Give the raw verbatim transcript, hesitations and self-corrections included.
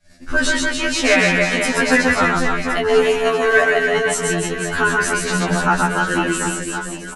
Push your chair into the microphone and make lower and intensity conversational possibilities.